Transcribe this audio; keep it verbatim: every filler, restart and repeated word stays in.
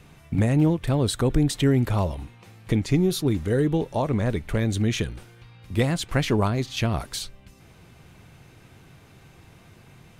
manual telescoping steering column, continuously variable automatic transmission, gas pressurized shocks,